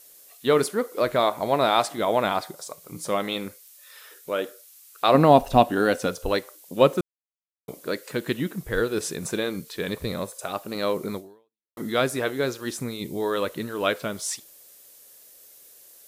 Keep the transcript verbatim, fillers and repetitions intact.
Yo, just real, like, uh, I want to ask you, I want to ask you something. So, I mean, like, I don't know off the top of your head, but like, what the, like, could, could you compare this incident to anything else that's happening out in the world? You guys, have you guys recently, or like in your lifetime, seen